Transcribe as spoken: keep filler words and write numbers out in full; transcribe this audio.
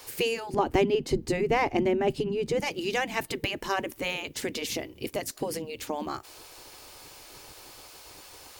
feel like they need to do that and they're making you do that, you don't have to be a part of their tradition if that's causing you trauma.